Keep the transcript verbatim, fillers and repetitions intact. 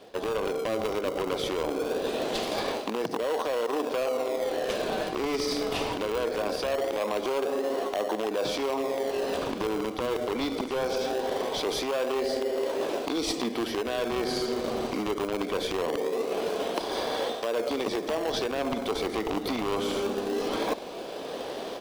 Con los respaldos de la población. Nuestra hoja de ruta es la de alcanzar la mayor acumulación de voluntades políticas, sociales, institucionales y de comunicación. Para quienes estamos en ámbitos ejecutivos,